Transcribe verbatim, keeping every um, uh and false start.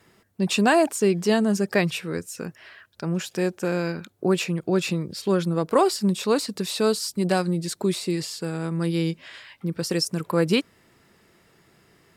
начинается и где она заканчивается. Потому что это очень-очень сложный вопрос. И началось это все с недавней дискуссии с моей непосредственно руководителем.